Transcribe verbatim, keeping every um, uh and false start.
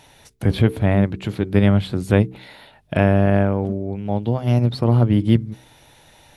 تكتشفها يعني، بتشوف الدنيا ماشية ازاي. آه والموضوع يعني بصراحة بيجيب